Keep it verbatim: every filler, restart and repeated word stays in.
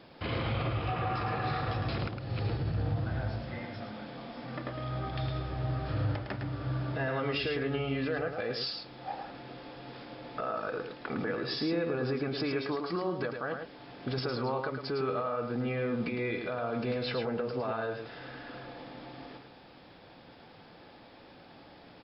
And let me show you the new user interface. Uh, I can barely see it, but as you can see, it looks a little different. It just says welcome to uh, the new ga uh, Games for Windows Live.